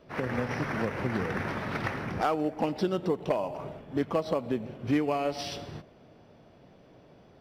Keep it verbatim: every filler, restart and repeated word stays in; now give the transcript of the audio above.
I will continue to talk because of the viewers